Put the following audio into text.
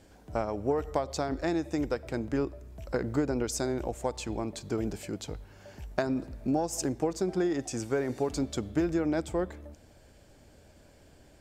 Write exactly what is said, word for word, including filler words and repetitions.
uh, work part-time, anything that can build a good understanding of what you want to do in the future. And most importantly, it is very important to build your network